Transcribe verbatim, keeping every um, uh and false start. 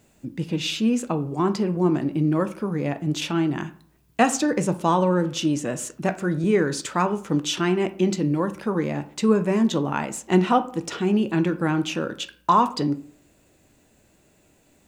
because she's a wanted woman in North Korea and China. Esther is a follower of Jesus that for years traveled from China into North Korea to evangelize and help the tiny underground church, often